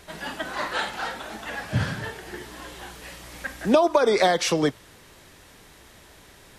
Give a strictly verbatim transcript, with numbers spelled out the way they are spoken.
Nobody actually